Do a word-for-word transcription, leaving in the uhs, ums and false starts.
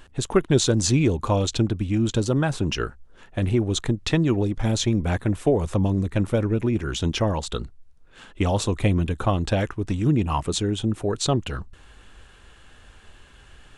His quickness and zeal caused him to be used as a messenger, and he was continually passing back and forth among the Confederate leaders in Charleston. He also came into contact with the Union officers in Fort Sumter.